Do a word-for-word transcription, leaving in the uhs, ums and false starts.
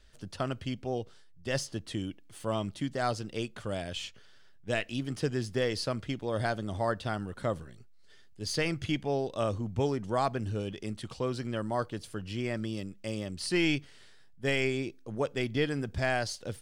A ton of people destitute from two thousand eight crash that even to this day, some people are having a hard time recovering. The same people uh, who bullied Robinhood into closing their markets for G M E and A M C, they what they did in the past